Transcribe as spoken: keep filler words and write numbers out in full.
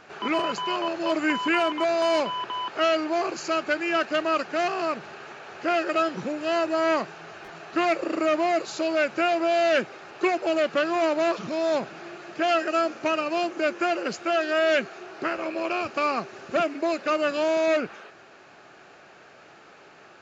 Lo estábamos diciendo. El Barça tenía que marcar. ¡Qué gran jugada! ¡Qué reverso de Tevez! ¡Cómo le pegó abajo! ¡Qué gran paradón de Ter Stegen! Pero Morata en boca de gol.